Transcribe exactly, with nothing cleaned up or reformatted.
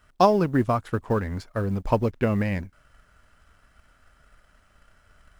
All LibriVox recordings are in the public domain.